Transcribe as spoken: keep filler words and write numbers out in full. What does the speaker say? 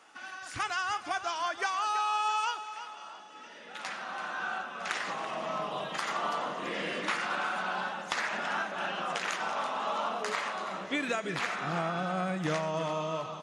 سرم فدایا Bir daha bir. Aya.